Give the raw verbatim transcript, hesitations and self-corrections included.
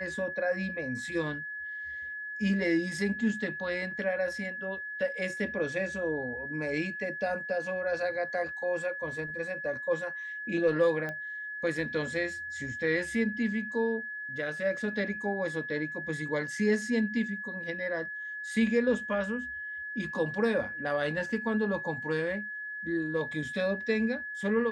es otra dimensión y le dicen que usted puede entrar haciendo este proceso, medite tantas horas, haga tal cosa, concéntrese en tal cosa y lo logra, pues entonces, si usted es científico, ya sea exotérico o esotérico, pues igual si es científico en general, sigue los pasos y comprueba. La vaina es que cuando lo compruebe, lo que usted obtenga, solo lo